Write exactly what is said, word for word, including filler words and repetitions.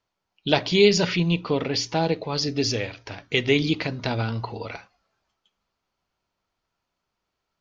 La chiesa finì col restare quasi deserta ed egli cantava ancora.